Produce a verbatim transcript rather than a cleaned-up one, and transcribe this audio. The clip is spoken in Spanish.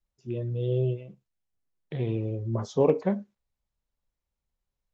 tiene eh, mazorca,